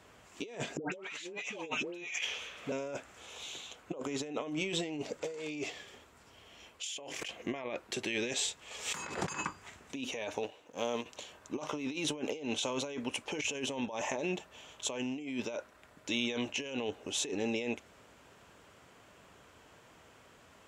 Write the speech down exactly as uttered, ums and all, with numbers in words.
yeah, uh, knock these in. I'm using a soft mallet to do this. Be careful. Um, luckily these went in, so I was able to push those on by hand, so I knew that the um, journal was sitting in the end.